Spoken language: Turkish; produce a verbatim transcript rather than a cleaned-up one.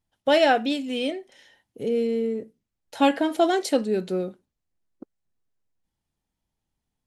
Bayağı bildiğin e, Tarkan falan çalıyordu.